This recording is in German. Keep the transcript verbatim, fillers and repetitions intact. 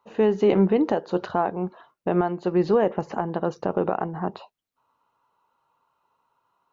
für sie im Winter zu tragen, wenn man sowieso etwas anderes darüber anhat?